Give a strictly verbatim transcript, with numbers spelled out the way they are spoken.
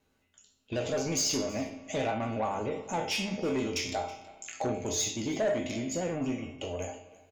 La trasmissione era manuale a cinque velocità, con possibilità di utilizzare un riduttore.